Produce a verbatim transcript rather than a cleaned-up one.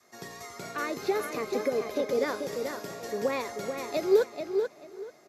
I just have to go pick it up. Well, it look, it look, it look.